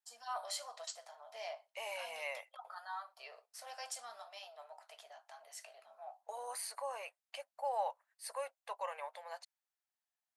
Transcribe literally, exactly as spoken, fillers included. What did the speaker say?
私がお仕事してたので、えー、会いに行ってみようかなっていう、それが一番のメインの目的だったんですけれども。おー、すごい。結構すごいところにお友達